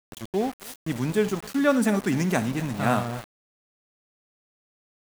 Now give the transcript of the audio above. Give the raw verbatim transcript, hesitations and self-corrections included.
가지고 이 문제를 좀 풀려는 생각도 있는 게 아니겠느냐. 아.